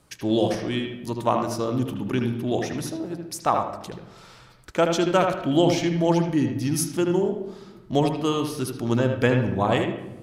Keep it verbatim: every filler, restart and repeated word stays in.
лошо и затова не са нито добри, нито лоши. Мисля, стават такива. Така че да, като лоши, може би единствено може да се спомене Бен Уай,